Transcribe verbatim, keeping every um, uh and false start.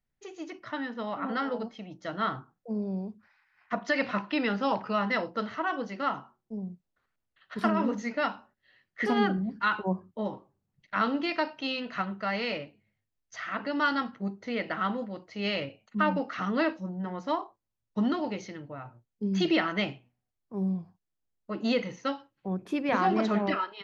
찌지직하면서 아날로그 어, 티비 있잖아. 어, 갑자기 바뀌면서 그 안에 어떤 할아버지가 어. 조상님? 할아버지가 큰, 조상님이야? 아, 어, 어, 안개가 낀 강가에 자그마한 보트에, 나무 보트에 응, 타고 강을 건너서 건너고 계시는 거야. 응, 티비 안에. 어, 어, 이해됐어? 어, 티비 무서운 거 절대 안에서, 아니야.